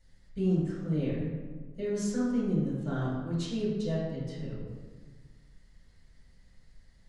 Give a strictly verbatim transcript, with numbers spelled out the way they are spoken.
Being clear, there was something in the thought which he objected to.